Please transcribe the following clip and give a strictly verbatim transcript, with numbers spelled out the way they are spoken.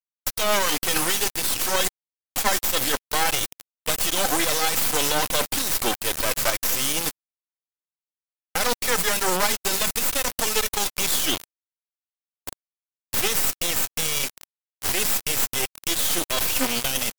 storm can really destroy parts of your body that you don't realize for a long time. Please go get that vaccine. I don't care if you're on the right or left. This is not a political issue. This is a this is an issue of humanity.